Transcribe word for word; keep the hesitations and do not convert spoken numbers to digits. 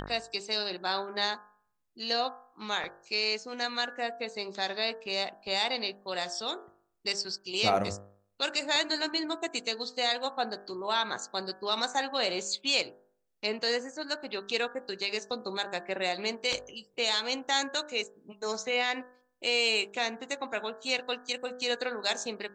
que es S E O del B A una Logmark, que es una marca que se encarga de quedar, quedar en el corazón de sus clientes. Claro. Porque, ¿sabes? No es lo mismo que a ti te guste algo cuando tú lo amas. Cuando tú amas algo, eres fiel. Entonces, eso es lo que yo quiero que tú llegues con tu marca, que realmente te amen tanto que no sean, eh, que antes de comprar cualquier, cualquier, cualquier otro lugar, siempre